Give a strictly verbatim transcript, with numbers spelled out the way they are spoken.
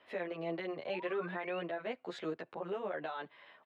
Fällningen den ägde rum här nu under veckoslutet på lördagen